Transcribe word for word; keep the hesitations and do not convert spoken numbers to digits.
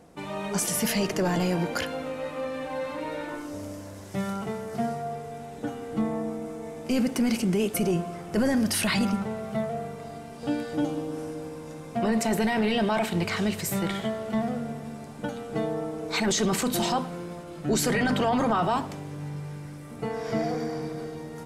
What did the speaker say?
اصل سيف هيكتب عليا بكره. ايه يا بنت مالك اتضايقتي ليه؟ ده بدل ما تفرحي لي. ما انت عايزاني اعمل ايه لما اعرف انك حامل في السر؟ احنا مش المفروض صحاب وسرنا طول عمره مع بعض؟